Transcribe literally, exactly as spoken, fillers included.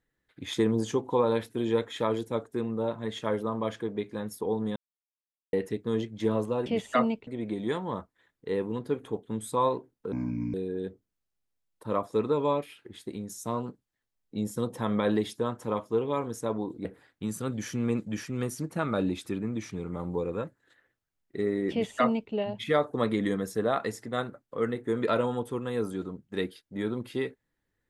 İşlerimizi çok kolaylaştıracak, şarjı taktığımda hani şarjdan başka bir beklentisi olmayan e, teknolojik cihazlar gibi Kesinlikle. gibi geliyor ama e, bunun tabii toplumsal e, tarafları da var. İşte insan insanı tembelleştiren tarafları var. Mesela bu ya, insanı düşünme, düşünmesini tembelleştirdiğini düşünüyorum ben bu arada. Ee, bir şey, ak- Kesinlikle. bir şey aklıma geliyor mesela. Eskiden örnek veriyorum bir arama motoruna yazıyordum direkt. Diyordum ki